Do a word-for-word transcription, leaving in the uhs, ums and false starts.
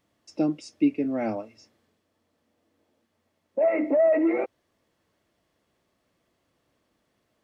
Stump speaking rallies. They said you